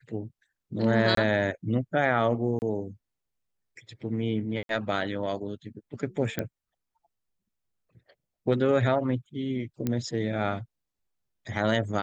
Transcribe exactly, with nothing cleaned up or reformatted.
Tipo, não Aham. é, nunca é algo que, tipo, me, me abale ou algo do tipo. Porque, poxa, quando eu realmente comecei a relevar